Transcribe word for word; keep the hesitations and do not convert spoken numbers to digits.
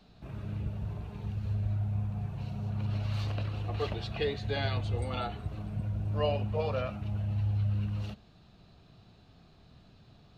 I put this case down so when I roll the boat out,